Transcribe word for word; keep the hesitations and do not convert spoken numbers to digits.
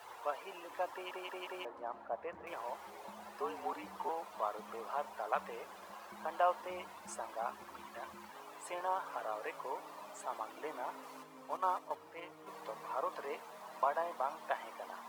ᱯᱟᱹᱦᱤᱞ ᱞᱮᱠᱟᱛᱮ ᱧᱟᱢ ᱠᱟᱛᱮᱫ ᱨᱮᱦᱚᱸ ᱫᱳᱭ ᱢᱩᱨᱤ ᱠᱚ ᱵᱟᱨᱩᱫ ᱵᱮᱣᱦᱟᱨ ᱛᱟᱞᱟᱛᱮ ᱠᱷᱟᱸᱰᱟᱣᱛᱮ ᱥᱟᱸᱜᱟ ᱢᱤᱫᱴᱟᱝ ᱥᱮᱬᱟ ᱦᱟᱨᱟᱣ ᱨᱮᱠᱚ ᱥᱟᱢᱟᱝ ᱞᱮᱱᱟ᱾ ᱚᱱᱟ ᱚᱠᱛᱮ ᱩᱛᱛᱚᱨ ᱵᱷᱟᱨᱚᱛ ᱨᱮ ᱵᱟᱰᱟᱭ ᱵᱟᱝ ᱛᱟᱦᱮᱸ ᱠᱟᱱᱟ